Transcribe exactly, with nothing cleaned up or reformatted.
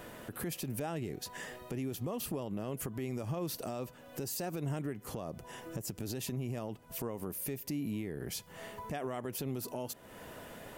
Christian values, but he was most well known for being the host of the seven hundred Club. That's a position he held for over fifty years. Pat Robertson was also